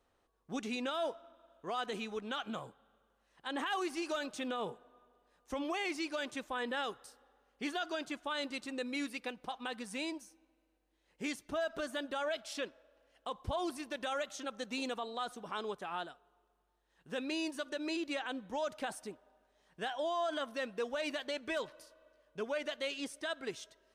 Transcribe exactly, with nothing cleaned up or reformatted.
Would he know? Rather, he would not know. And how is he going to know? From where is he going to find out? He's not going to find it in the music and pop magazines. His purpose and direction opposes the direction of the deen of Allah subhanahu wa ta'ala. The means of the media and broadcasting, that all of them, the way that they built, the way that they established,